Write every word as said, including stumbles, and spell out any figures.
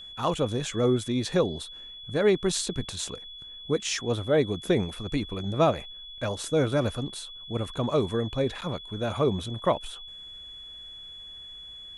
Out of this rose these hills, very precipitously, which was a very good thing for the people in the valley, else those elephants would have come over and played havoc with their homes and crops.